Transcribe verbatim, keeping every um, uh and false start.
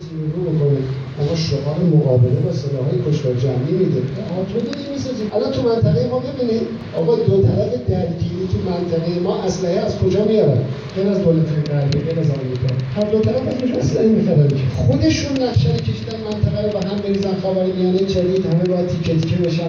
رو بکنه اما شعار مقابله با سلاح‌های کشتار جمعی میده. آتو داریم میسازیم. الان تو منطقه ما ببینید آقا دو طرف درگیری تو منطقه ما اسلحه از کجا میارن؟ غیر از دولت‌های غربی، غیر از آمریکا. هر دو طرف از کجا اسلحه میخرن که خودشون نقشه کشیدن منطقه رو به هم بریزن، خاورمیانه جدید همه باید تیکه تیکه بشن.